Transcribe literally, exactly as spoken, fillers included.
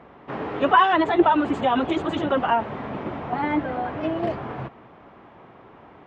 Yung paa, nasaan yung paa mo sis Jam? Mag-change position ko yung paa. One, two, three.